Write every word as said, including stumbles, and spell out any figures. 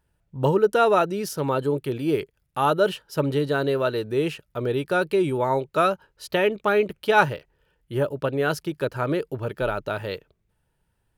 बहुलतावादी समाजों के लिए, आदर्श समझे जाने वाले देश, अमेरिका के युवाओं का, स्टैंडपाइंट क्या है, यह उपन्यास की कथा में उभर कर आता है